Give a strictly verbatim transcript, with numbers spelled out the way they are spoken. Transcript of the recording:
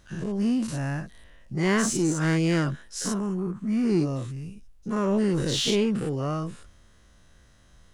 I believe that. Nasty as I am, someone would really love me. Not only was it shameful love,